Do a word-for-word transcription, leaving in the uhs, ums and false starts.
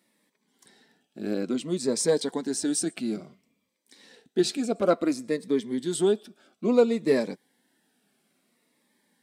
É, dois mil e dezessete aconteceu isso aqui, ó. Pesquisa para presidente dois mil e dezoito, Lula lidera